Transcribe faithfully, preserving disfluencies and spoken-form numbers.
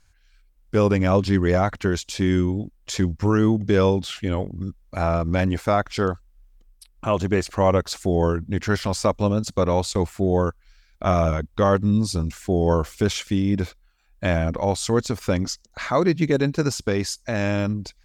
building algae reactors to to brew, build, you know, uh, manufacture algae-based products for nutritional supplements, but also for uh, gardens and for fish feed and all sorts of things. How did you get into the space, and